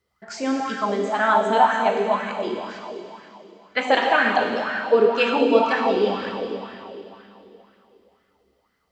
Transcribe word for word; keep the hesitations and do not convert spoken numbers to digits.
acción y comenzar a avanzar hacia tus objetivos. Te estarás preguntando, ¿por qué es un podcast bilingüe?